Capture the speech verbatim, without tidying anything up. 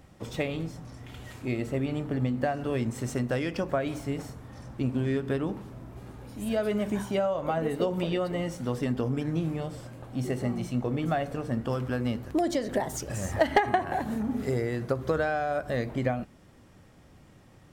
Chains que se viene implementando en sesenta y ocho países, incluido el Perú, y ha beneficiado a más de dos millones doscientos mil niños y sesenta y cinco mil maestros en todo el planeta. Muchas gracias. Eh, eh, doctora eh, Kiran.